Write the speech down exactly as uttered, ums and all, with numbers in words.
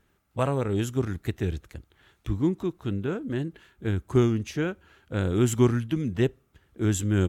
бара-бара өзгөрүлүп кете берет экен. Бүгүнкү күндө мен көбүнчө өзгөрүлдүм деп өзүмө